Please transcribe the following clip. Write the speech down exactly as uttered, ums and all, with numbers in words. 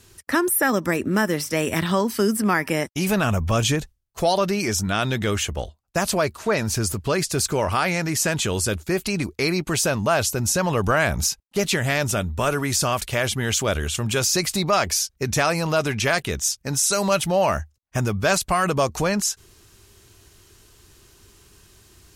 Come celebrate Mother's Day at Whole Foods Market. Even on a budget, quality is non-negotiable. That's why Quince is the place to score high-end essentials at fifty to eighty percent less than similar brands. Get your hands on buttery soft cashmere sweaters from just sixty bucks, Italian leather jackets, and so much more. And the best part about Quince?